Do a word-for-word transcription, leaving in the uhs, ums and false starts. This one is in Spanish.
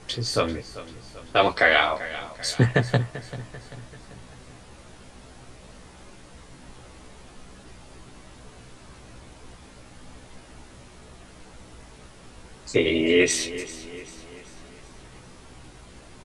Sin zombie. Estamos cagados. Sí, sí.